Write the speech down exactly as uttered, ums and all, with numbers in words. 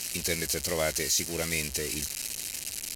internet trovate sicuramente il